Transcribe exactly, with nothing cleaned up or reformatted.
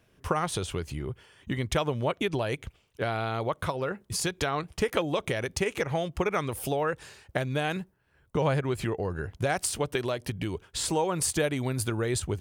process with you. You can tell them what you'd like, uh, what color. You sit down, take a look at it, take it home, put it on the floor, and then go ahead with your order. That's what they like to do. Slow and steady wins the race with